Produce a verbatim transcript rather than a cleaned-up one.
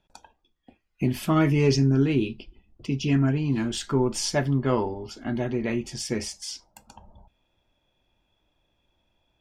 In five years in the league, DiGiamarino scored seven goals and added eight assists.